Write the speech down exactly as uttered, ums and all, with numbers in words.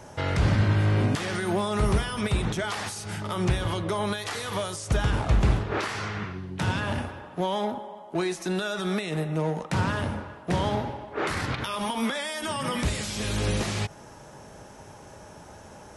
And everyone around me drops. I'm never gonna ever stop. I won't waste another minute, no, I won't. I'm a man on a mission.